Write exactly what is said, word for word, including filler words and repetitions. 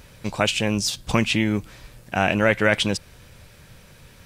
questions, point you uh, in the right direction.